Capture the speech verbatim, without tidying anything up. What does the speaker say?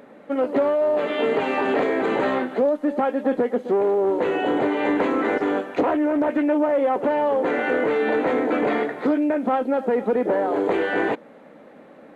Let's go. Course decided to take a stroll. Can you imagine the way I felt? Couldn't unfasten a safety belt.